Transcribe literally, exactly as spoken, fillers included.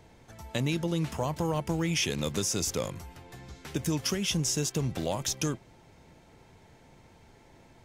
enabling proper operation of the system. The filtration system blocks dirt